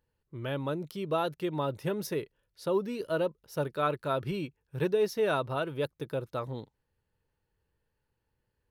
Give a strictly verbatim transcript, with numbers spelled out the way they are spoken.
मैं मन की बात के माध्यम से सऊदी अरब सरकार का भी हृदय से आभार व्यक्त करता हूँ।